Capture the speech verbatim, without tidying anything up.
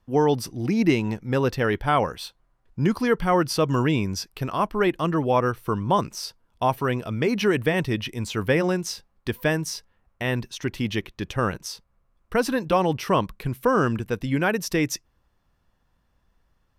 world's leading military powers. Nuclear-powered submarines can operate underwater for months, offering a major advantage in surveillance, defense, and strategic deterrence. President Donald Trump confirmed that the United States